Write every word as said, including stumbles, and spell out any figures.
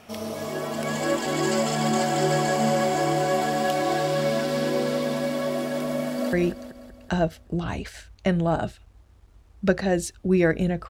Of life and love, because we are in a